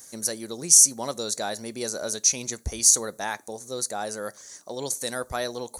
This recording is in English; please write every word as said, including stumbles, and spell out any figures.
Seems that you'd at least see one of those guys, maybe as a, as a change of pace sort of back. Both of those guys are a little thinner, probably a little